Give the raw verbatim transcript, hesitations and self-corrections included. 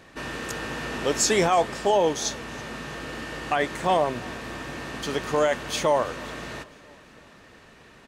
Let's see how close I come to the correct chart.